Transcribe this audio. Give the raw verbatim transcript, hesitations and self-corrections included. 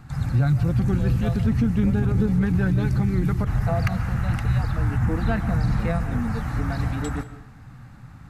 Yani protokol resmiyete döküldüğünde herhalde medyayla, kamuoyuyla... Sağdan soldan şey yapmayınca, soru derken onu şey yapmayınca, bizim hani birebir